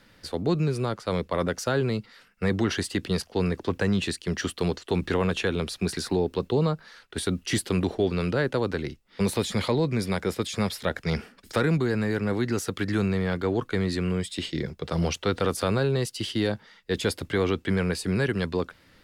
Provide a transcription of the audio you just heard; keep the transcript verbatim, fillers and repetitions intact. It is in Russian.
Свободный знак, самый парадоксальный, в наибольшей степени склонный к платоническим чувствам вот в том первоначальном смысле слова Платона, то есть в чистом духовном, да, это Водолей. Он достаточно холодный знак, достаточно абстрактный. Вторым бы я, наверное, выделил с определенными оговорками земную стихию, потому что это рациональная стихия. Я часто привожу этот пример на семинаре. У меня была